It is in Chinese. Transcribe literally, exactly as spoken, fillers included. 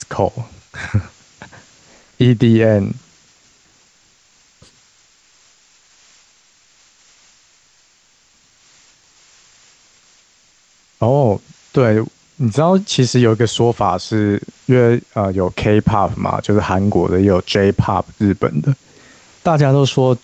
disco。E D M。哦，对，你知道其实有一个说法是，因为呃有 K-pop 嘛，就是韩国的，也有 J-pop 日本的，大家都说